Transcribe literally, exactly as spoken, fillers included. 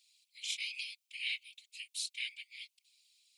I shall not be able to keep standing up.